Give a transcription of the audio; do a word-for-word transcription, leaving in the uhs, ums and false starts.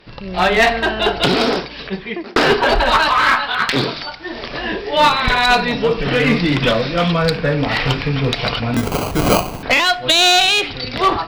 Oh yeah. Wow, this is crazy. 要慢慢再马上去做小慢的。这个。Help me!